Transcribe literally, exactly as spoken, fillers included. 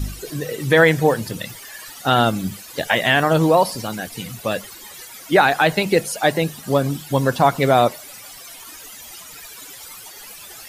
very important to me. Um, I, and I don't know who else is on that team, but yeah, I, I think it's, I think when, when we're talking about